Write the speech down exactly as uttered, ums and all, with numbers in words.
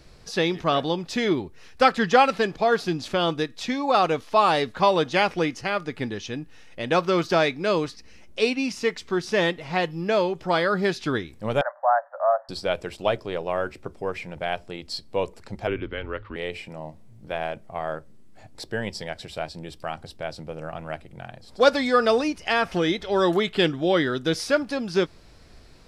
Same problem, too. Doctor Jonathan Parsons found that two out of five college athletes have the condition, and of those diagnosed, eighty-six percent had no prior history. And what that implies to us is that there's likely a large proportion of athletes, both competitive and recreational, that are experiencing exercise-induced bronchospasm but are unrecognized. Whether you're an elite athlete or a weekend warrior, the symptoms of